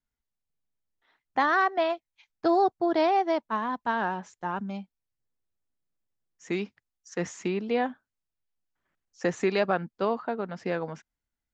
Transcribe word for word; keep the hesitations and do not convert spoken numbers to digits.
Dame tu puré de papas, dame. Sí, Cecilia, Cecilia Pantoja, conocida como